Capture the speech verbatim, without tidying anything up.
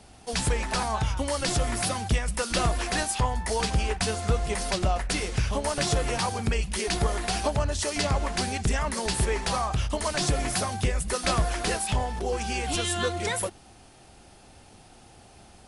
Fake on. I wanna show you some gangsta love. This homeboy here just looking for love. Yeah, I wanna show you how we make it work. I wanna show you how we bring it down, no fake on. I wanna show you some gangsta love. This homeboy here just looking for